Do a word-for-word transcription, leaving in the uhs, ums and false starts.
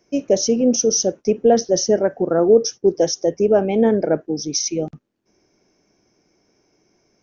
que siguin susceptibles de ser recorreguts potestativament en reposició.